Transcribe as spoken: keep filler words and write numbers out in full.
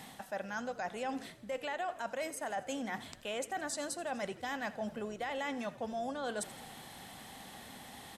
Fernando Carrión declaró a Prensa Latina que esta nación suramericana concluirá el año como uno de los